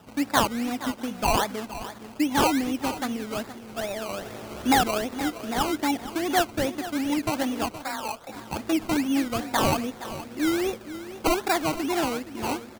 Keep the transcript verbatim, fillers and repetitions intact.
com carinho, com cuidado, que realmente a família é, merece, não? Então, tudo é feito com muita organização, pensando nos detalhes, e é um projeto de hoje, né?